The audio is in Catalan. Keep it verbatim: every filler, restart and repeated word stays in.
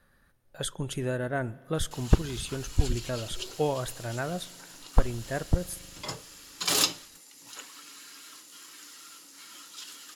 Es consideraran les composicions publicades o estrenades per intèrprets